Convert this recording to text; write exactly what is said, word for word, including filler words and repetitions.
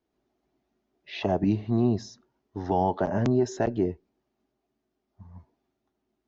شبیه نیست، واقعاً یه سگه!